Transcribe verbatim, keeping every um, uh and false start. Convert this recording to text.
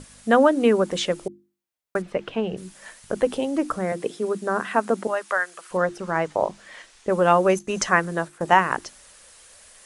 No one knew what the ship was whence it came, but the king declared that he would not have the boy burned before its arrival. There would always be time enough for that.